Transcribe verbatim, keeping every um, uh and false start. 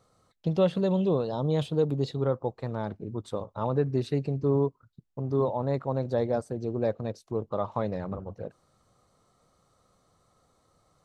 কিন্তু আসলে বন্ধু, আমি আসলে বিদেশে ঘোরার পক্ষে না আর কি, বুঝছো? আমাদের দেশেই কিন্তু বন্ধু অনেক অনেক জায়গা আছে যেগুলো এখন এক্সপ্লোর করা হয় না আমার মতে আর কি।